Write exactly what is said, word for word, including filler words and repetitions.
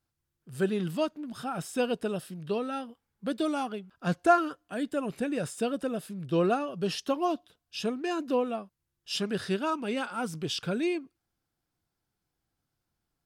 וללוות ממך עשרת אלפים דולר בדולרים. אתה היית נותן לי עשרת אלפים דולר בשטרות של מאה דולר, שמחירם היה אז בשקלים